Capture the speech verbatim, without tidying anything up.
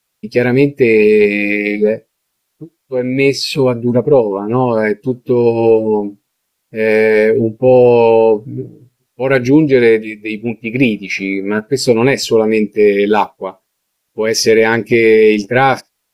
chiaramente eh, tutto è messo ad una prova, no? È tutto eh, un po', può raggiungere de- dei punti critici, ma questo non è solamente l'acqua, può essere anche il traffico.